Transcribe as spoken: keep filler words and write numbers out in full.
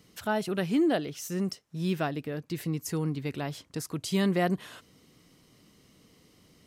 Hilfreich oder hinderlich sind jeweilige Definitionen, die wir gleich diskutieren werden.